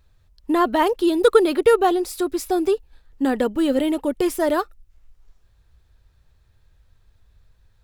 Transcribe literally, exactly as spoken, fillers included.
నా బ్యాంక్ ఎందుకు negative balance చూపిస్తోంది? నా డబ్బు ఎవరైనా కొట్టేశారా?